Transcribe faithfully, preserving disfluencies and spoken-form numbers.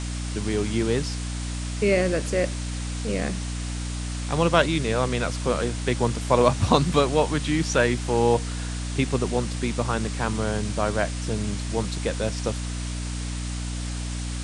the real you is. Yeah, that's it. Yeah. And what about you, Neil? I mean, that's quite a big one to follow up on, but what would you say for people that want to be behind the camera and direct and want to get their stuff